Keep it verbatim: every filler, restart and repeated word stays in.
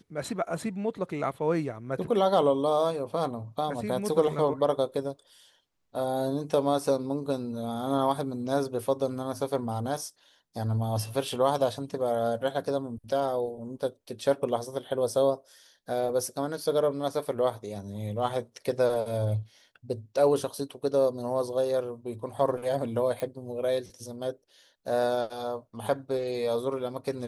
اسيب اسيب مطلق العفويه سيب عامه. كل حاجة على الله. أيوة فاهمك فاهمك، اسيب يعني تسيب مطلق كل حاجة العفويه. بالبركة كده. آه ان انت مثلا ممكن، انا واحد من الناس بيفضل ان انا اسافر مع ناس، يعني ما اسافرش لوحدي عشان تبقى الرحله كده ممتعه وان انت تتشاركوا اللحظات الحلوه سوا. آه بس كمان نفسي اجرب ان انا اسافر لوحدي، يعني الواحد كده آه، بتقوي شخصيته كده من هو صغير، بيكون حر يعمل اللي هو يحب من غير اي التزامات. أه بحب أزور الأماكن